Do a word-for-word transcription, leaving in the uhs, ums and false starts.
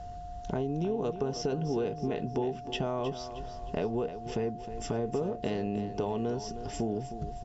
I knew a person who has met both Charles Edward Faber and Douglas Foo.